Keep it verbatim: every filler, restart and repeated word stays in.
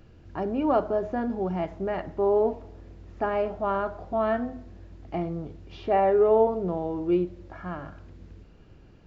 I knew a person who has met both Sai Hua Kuan and Cheryl Noronha